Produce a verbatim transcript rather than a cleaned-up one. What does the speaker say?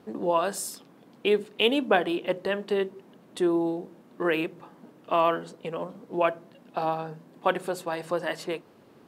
was if anybody attempted to rape, or you know what uh, Potiphar's wife was actually